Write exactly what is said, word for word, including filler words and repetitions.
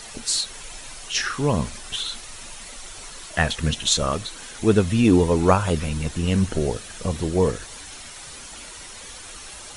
"Trumps?" asked Mister Suggs, with a view of arriving at the import of the word.